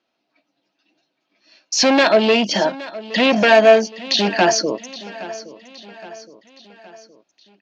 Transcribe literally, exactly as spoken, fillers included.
Sooner or later, three brothers, three castles.